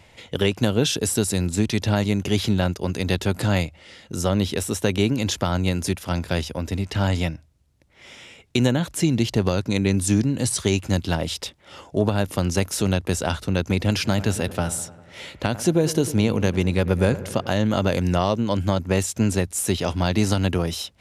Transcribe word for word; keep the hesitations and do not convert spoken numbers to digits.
Regnerisch ist es in Süditalien, Griechenland und in der Türkei. Sonnig ist es dagegen in Spanien, Südfrankreich und in Italien. In der Nacht ziehen dichte Wolken in den Süden, es regnet leicht. Oberhalb von sechshundert bis achthundert Metern schneit es etwas. Tagsüber ist es mehr oder weniger bewölkt, vor allem aber im Norden und Nordwesten setzt sich auch mal die Sonne durch.